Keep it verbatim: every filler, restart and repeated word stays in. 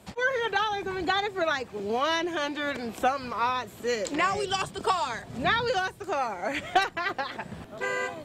four hundred dollars and we got it for like one hundred and something odd cents. Now we lost the car. Now we lost the car.